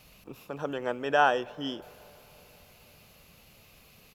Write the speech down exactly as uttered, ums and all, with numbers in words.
มันทำอย่างนั้นไม่ได้พี่